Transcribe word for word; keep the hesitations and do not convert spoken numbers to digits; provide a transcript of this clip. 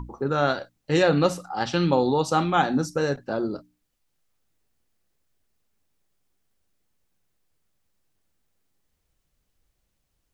وكده. هي الناس عشان الموضوع سمع، الناس بدأت تقلق.